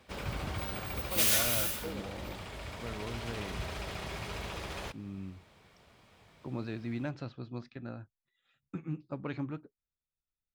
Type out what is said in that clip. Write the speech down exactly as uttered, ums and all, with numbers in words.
Era como juegos de, mm, como de adivinanzas, pues más que nada. O por ejemplo,